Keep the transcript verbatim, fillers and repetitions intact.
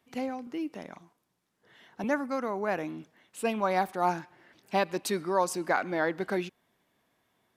Detail, detail. I never go to a wedding same way after I had the two girls who got married, because